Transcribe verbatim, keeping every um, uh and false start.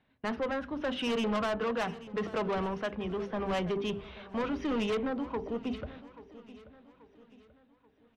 Na Slovensku sa šíri nová droga. Bez problémov sa k nej dostanú aj deti. Môžu si ju jednoducho kúpiť v